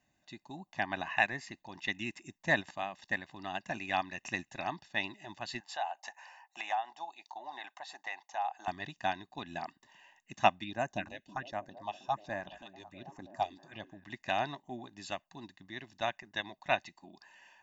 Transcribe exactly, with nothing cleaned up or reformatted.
Kamala Harris ikkonċediet it-telfa f'telefonata li għamlet lil Trump fejn enfasizzat li għandu jkun il-President tal-Amerikani kollha. It-tħabbira tar-rebħa ġabet magħha ferħ kbir fil-kamp Repubblikan u diżappunt kbir f'dak Demokratiku.